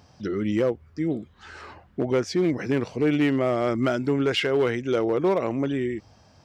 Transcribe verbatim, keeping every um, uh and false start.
العليا وجالسين وحدين اخرين اللي ما, ما عندهم لا شواهد لا والو، راه هما اللي